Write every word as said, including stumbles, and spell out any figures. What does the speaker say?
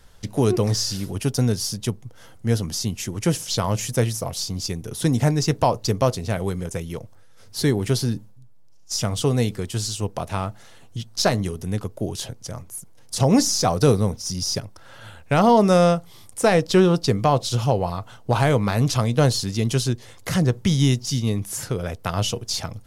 过的东西，我就真的是就没有什么兴趣，我就想要去再去找新鲜的。所以你看那些报简报剪下来，我也没有在用，所以我就是享受那个，就是说把它占有的那个过程，这样子。从小就有那种迹象。然后呢，在就是说简报之后啊，我还有蛮长一段时间就是看着毕业纪念册来打手枪。